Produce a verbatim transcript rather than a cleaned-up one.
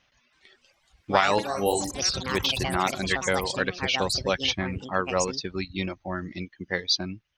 Wild wolves, which did not undergo artificial selection, are relatively uniform in comparison.